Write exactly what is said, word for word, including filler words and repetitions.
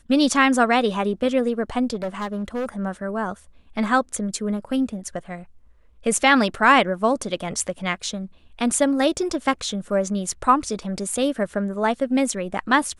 Many times already had he bitterly repented of having told him of her wealth, and helped him to an acquaintance with her. His family pride revolted against the connection, and some latent affection for his niece prompted him to save her from the life of misery that must